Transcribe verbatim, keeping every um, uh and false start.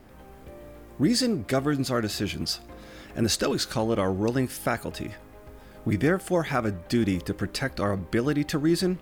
Reason governs our decisions, and the Stoics call it our ruling faculty. We therefore have a duty to protect our ability to reason